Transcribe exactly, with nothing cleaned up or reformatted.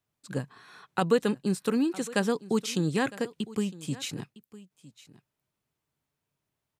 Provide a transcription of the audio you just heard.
мозга об этом инструменте сказал очень ярко и поэтично.